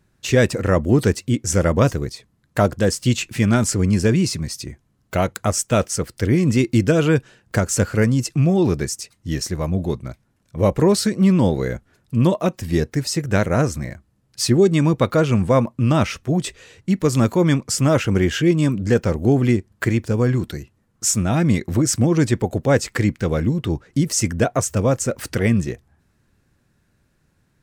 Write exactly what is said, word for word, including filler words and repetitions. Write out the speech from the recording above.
Начать работать и зарабатывать, как достичь финансовой независимости, как остаться в тренде и даже как сохранить молодость, если вам угодно. Вопросы не новые, но ответы всегда разные. Сегодня мы покажем вам наш путь и познакомим с нашим решением для торговли криптовалютой. С нами вы сможете покупать криптовалюту и всегда оставаться в тренде.